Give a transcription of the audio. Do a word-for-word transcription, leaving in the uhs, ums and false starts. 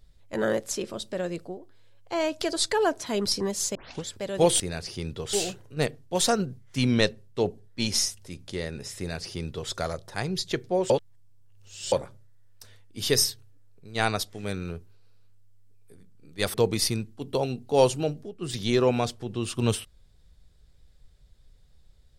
έναν έτσι φως περιοδικού. Ε, και το Scarlet Times είναι σε φως περιοδικού. Πώς στην αρχή το, ναι, πώς αντιμετωπίστηκε στην αρχή το Scarlet Times και πώς τώρα. Είχες μια, ας πούμε, διαφτόπιση που τον κόσμο, που τους γύρω μας, που τους γνωστούς.